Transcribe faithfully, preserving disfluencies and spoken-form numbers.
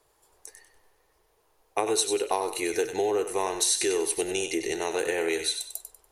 Others would argue that more advanced skills were needed in other areas.